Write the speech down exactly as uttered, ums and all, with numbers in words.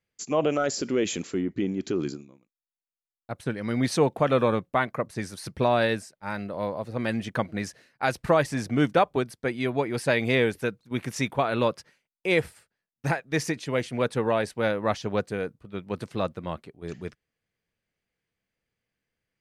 it's not a nice situation for European utilities at the moment. Absolutely. I mean, we saw quite a lot of bankruptcies of suppliers and of some energy companies as prices moved upwards. But you, what you're saying here is that we could see quite a lot if that this situation were to arise where Russia were to were to flood the market with, with